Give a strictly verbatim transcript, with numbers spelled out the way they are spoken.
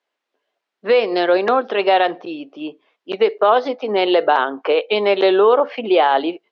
Vennero inoltre garantiti i depositi nelle banche e nelle loro filiali